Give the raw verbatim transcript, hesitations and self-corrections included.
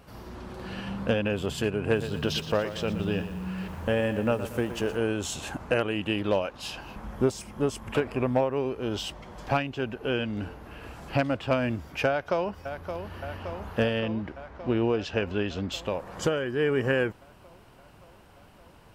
And as I said, it has the disc brakes under there. And another feature is L E D lights. This, this particular model is painted in Hammertone charcoal, charcoal, charcoal and we always have these in stock. So there we have